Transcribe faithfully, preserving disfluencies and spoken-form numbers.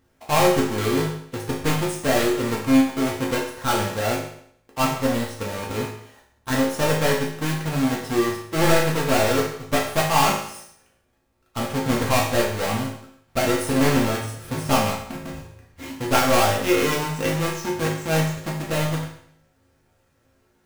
Arguably, it's the biggest day in the Greek Orthodox calendar, underestimated, and it's celebrated Greek communities all over the world, but for us, I'm talking on behalf of everyone, but it's synonymous for summer. Is that right? It is, and you're super excited for the day.